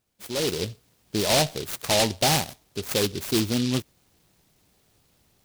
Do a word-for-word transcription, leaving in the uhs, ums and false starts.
Later, the office called back to say the season was